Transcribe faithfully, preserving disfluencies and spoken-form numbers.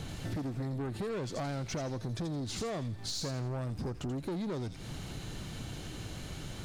Peter Greenberg here as Eye on Travel continues from San Juan, Puerto Rico. You know that